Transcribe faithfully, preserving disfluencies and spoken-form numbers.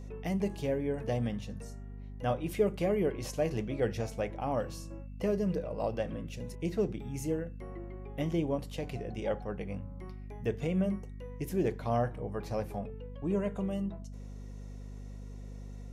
and the carrier dimensions. Now if your carrier is slightly bigger just like ours, tell them the allowed dimensions, it will be easier and they won't check it at the airport again. The payment is with a card over telephone. We recommend